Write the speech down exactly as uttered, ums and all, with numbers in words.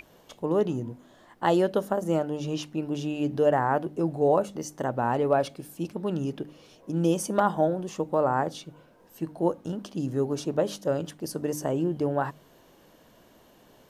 colorido. Aí eu tô fazendo uns respingos de dourado. Eu gosto desse trabalho, eu acho que fica bonito. E nesse marrom do chocolate ficou incrível. Eu gostei bastante, porque sobressaiu, deu um ar...